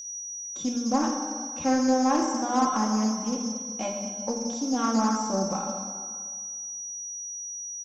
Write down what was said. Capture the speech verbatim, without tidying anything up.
Kimbap, caramelized small onion dip, and Okinawa soba.